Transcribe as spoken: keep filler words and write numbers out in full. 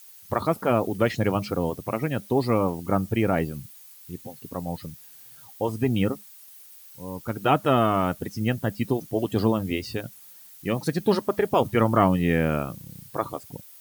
Прохаска удачно реваншировал это поражение, тоже в Гран-при Rising, японский промоушен. Оздемир, когда-то претендент на титул в полутяжелом весе. И он, кстати, тоже потрепал в первом раунде Прохаску.